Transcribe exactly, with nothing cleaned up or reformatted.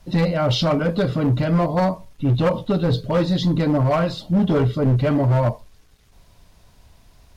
Er Charlotte von Caemmerer, die Tochter des preußischen Generals Rudolf von Caemmerer.